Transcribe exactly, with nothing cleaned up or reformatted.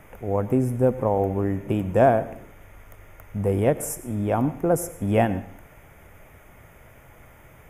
what is the probability that the x m plus n